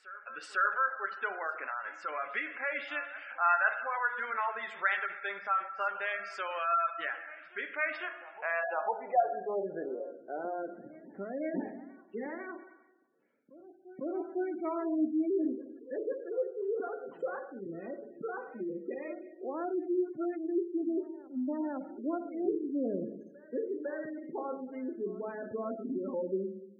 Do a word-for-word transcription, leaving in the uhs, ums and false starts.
The server, we're still working on it. So uh, be patient. Uh, that's why we're doing all these random things on Sunday. So uh, yeah, be patient, and I uh, hope you guys enjoy the video. Uh, Claire? Yeah? What the freak are you doing? It's just listen to us trust me, man. Trust me, okay? Why did you bring me to this map? What is this? This is very important reason why I brought you here, homie.